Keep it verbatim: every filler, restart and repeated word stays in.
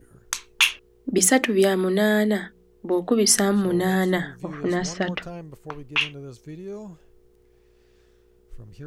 Bisatu bya munaana bw'okubisaamu munaana ofuna ssatu.